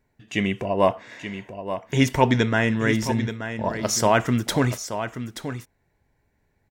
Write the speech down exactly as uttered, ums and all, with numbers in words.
Jimmy Butler. Jimmy Butler. He's probably the main reason. The main well, reason. Aside from the twenty. Aside from the twenty.